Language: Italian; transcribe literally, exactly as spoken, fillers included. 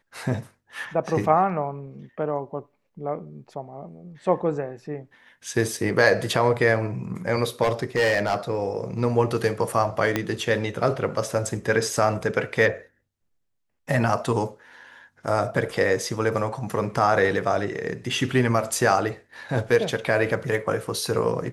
Da Sì. profano, mh, però qual- la- insomma, so cos'è, sì. Sì, sì, beh, diciamo che è, un- è uno sport che è nato non molto tempo fa, un paio di decenni, tra l'altro è abbastanza interessante perché è nato eh, perché si volevano confrontare le varie discipline marziali eh, per Sì, cercare di capire quali fossero i